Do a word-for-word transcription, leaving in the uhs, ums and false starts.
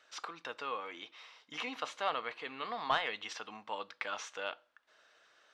Ascoltatori, il che mi fa strano perché non ho mai registrato un podcast.